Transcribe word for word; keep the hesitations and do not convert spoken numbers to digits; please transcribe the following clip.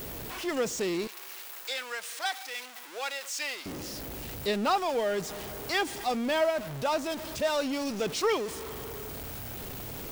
accuracy in reflecting what it sees. In other words, if a mirror doesn't tell you the truth,